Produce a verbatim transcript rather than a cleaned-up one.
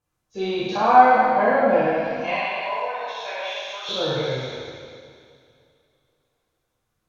The Thai paramedic handed over the patient for surgery.